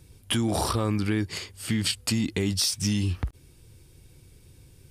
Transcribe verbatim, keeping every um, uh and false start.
two hundred fifty H D.